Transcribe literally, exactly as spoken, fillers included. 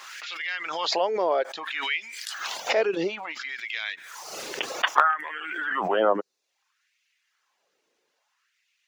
So the game in Horse Longmire took you in. How did he review the game? Um, I mean, it was a good win. I mean,